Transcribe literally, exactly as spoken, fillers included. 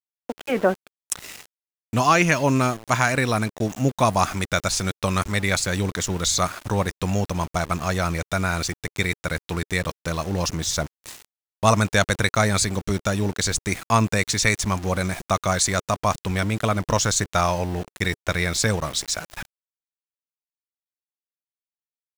Kiitos. No aihe on vähän erilainen kuin mukava, mitä tässä nyt on mediassa ja julkisuudessa ruodittu muutaman päivän ajan, ja tänään sitten Kirittäret tuli tiedotteella ulos, missä valmentaja Petri Kajansinko pyytää julkisesti anteeksi seitsemän vuoden takaisia tapahtumia. Minkälainen prosessi tämä on ollut Kirittärien seuran sisältä?